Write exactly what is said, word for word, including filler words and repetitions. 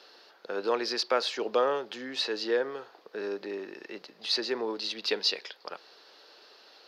euh, dans les espaces urbains du seizième, euh, des, et du seizième au dix-huitième siècle. Voilà.